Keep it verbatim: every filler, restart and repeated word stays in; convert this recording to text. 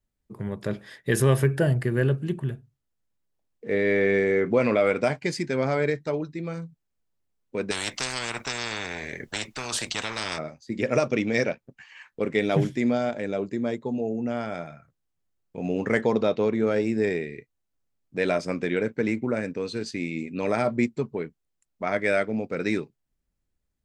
como tal. ¿Eso afecta en que vea la película? Eh, bueno, la verdad es que si te vas a ver esta última, pues debiste haberte visto siquiera la, siquiera la primera, porque en la última, en la última hay como una, como un recordatorio ahí de, de las anteriores películas, entonces si no las has visto, pues vas a quedar como perdido.